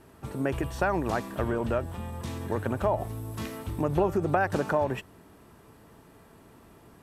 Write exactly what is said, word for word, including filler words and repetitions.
to make it sound like a real duck working the call. I'm going to blow through the back of the call to